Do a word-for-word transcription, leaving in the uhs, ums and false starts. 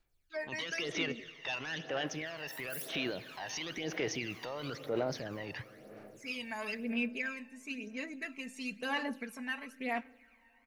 Le tienes que decir, carnal, te va a enseñar a respirar chido. Así le tienes que decir y todos los problemas se van a ir. Sí, no, definitivamente sí. Yo siento que sí, todas las personas respiran